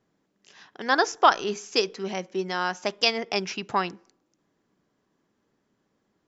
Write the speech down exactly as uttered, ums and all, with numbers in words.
another spot is said to have been a second entry point